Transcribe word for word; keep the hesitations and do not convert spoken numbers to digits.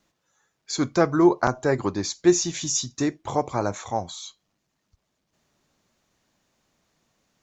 Ce tableau intègre des spécificités propres à la France.